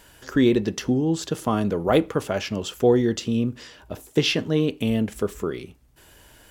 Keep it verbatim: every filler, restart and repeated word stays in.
Created the tools to find the right professionals for your team efficiently and for free.